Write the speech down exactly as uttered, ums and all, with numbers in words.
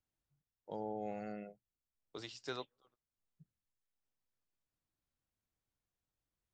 O, pues dijiste doctor.